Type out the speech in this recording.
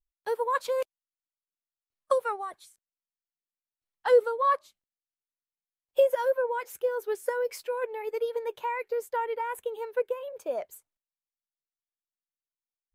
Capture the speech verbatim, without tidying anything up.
Overwatchers. Overwatch. Overwatch. His Overwatch skills were so extraordinary that even the characters started asking him for game tips.